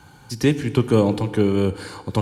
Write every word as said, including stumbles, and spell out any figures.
plutôt qu'en tant que en tant